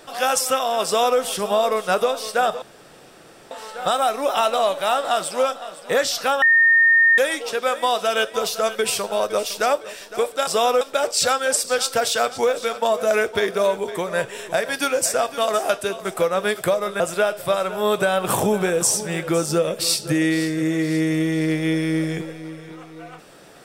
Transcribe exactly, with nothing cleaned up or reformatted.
قصد آزار شما رو نداشتم. من از رو علاقم، از رو عشقم ای که به مادرت داشتم به شما داشتم، گفتم زار بچم اسمش تشبه به مادر پیدا بکنه. ای میدونستم ناراحتت میکنم این کارو. حضرت فرمودن خوب اسمی گذاشتی.